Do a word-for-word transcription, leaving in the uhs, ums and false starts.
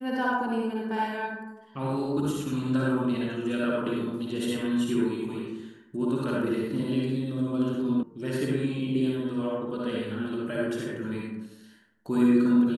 तो आपको नहीं मिल पाएगा। हाँ, वो कुछ चुनिंदा लोग हैं जो ज़्यादा बड़ी कंपनी जैसे एम एन सी होगी कोई, वो तो कर भी देते हैं, लेकिन नॉर्मल जो वैसे भी इंडिया में तो आपको पता ही है ना, मतलब प्राइवेट सेक्टर में कोई भी कंपनी